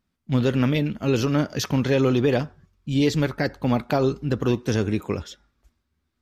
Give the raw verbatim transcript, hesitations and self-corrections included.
Modernament a la zona es conrea l'olivera i és mercat comarcal de productes agrícoles.